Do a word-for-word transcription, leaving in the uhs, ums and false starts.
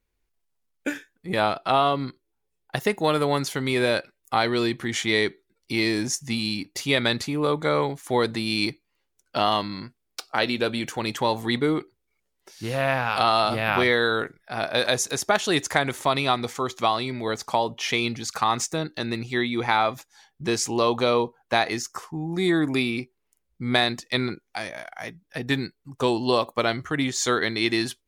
Yeah. Um, I think one of the ones for me that I really appreciate is the T M N T logo for the um, I D W twenty twelve reboot. Yeah, uh, yeah. Where, uh, especially, it's kind of funny on the first volume where it's called Change is Constant, and then here you have this logo that is clearly meant, and I, I, I didn't go look, but I'm pretty certain it is